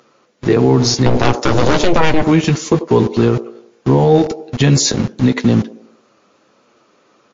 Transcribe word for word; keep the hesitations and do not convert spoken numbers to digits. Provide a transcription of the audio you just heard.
The award is named after the legendary Norwegian football player Roald Jensen, nicknamed